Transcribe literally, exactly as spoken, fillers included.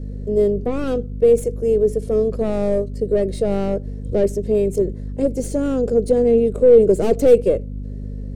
And then Bump basically was a phone call to Greg Shaw. Larson Payne said, I have this song called John, Are You Queer? And he goes, I'll take it.